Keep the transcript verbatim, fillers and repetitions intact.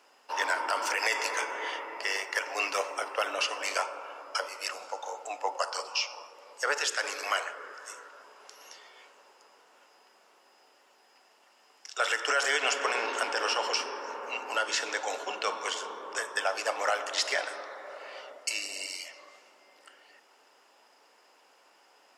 tan frenética que, que el mundo actual nos obliga a vivir un poco, un poco a todos, y a veces tan inhumana. Las lecturas de hoy nos ponen ante los ojos una visión de conjunto, pues, de, de la vida moral cristiana. Y